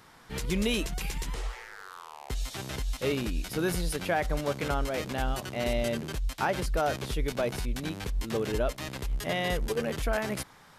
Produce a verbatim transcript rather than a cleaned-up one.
Unique. Hey, so this is just a track I'm working on right now, and I just got the Sugar Bites Unique loaded up, and we're gonna try and